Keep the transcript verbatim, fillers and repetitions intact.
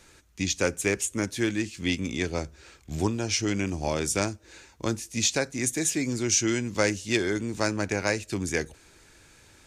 Die Stadt selbst natürlich wegen ihrer wunderschönen Häuser. Und die Stadt, die ist deswegen so schön, weil hier irgendwann mal der Reichtum sehr groß ist.